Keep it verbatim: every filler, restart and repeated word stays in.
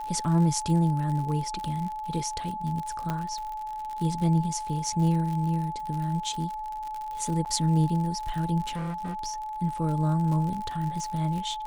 His arm is stealing round the waist again. It is tightening its clasp. He is bending his face nearer and nearer to the round cheek. His lips are meeting those pouting child lips, and for a long moment time has vanished.